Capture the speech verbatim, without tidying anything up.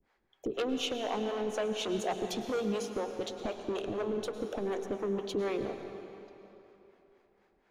The in-shell organizations are particularly useful for detecting the elemental components of a material.